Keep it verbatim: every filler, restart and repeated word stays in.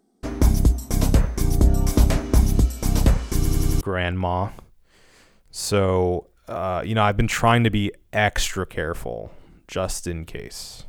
grandma. So, uh, you know, I've been trying to be extra careful just in case.